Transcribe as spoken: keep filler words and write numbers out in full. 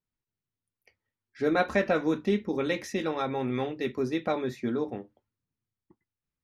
Je m'apprête à voter pour l'excellent amendement déposé par Monsieur Laurent.